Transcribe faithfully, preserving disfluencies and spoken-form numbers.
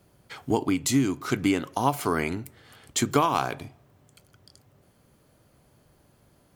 What we do could be an offering to God.